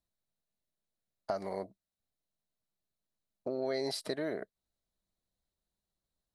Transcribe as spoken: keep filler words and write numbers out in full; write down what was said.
あの、応援してる